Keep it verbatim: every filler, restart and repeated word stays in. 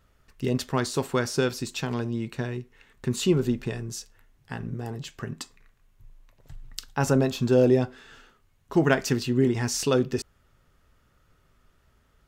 the Enterprise Software Services channel in the U K, consumer V P Ns, and managed print. As I mentioned earlier, corporate activity really has slowed this